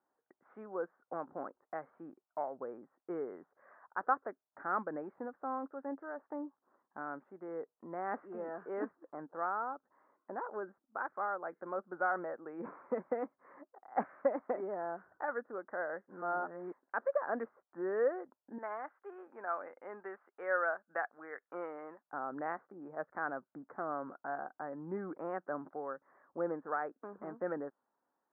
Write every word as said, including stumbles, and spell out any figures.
she was on point, as she always is. I thought the combination of songs was interesting. Um, she did Nasty, yeah. If, and Throb. And that was by far like the most bizarre medley yeah. ever to occur. Right. I think I understood Nasty, you know, in this era that we're in. Um, Nasty has kind of become a, a new anthem for women's rights mm-hmm. and feminism.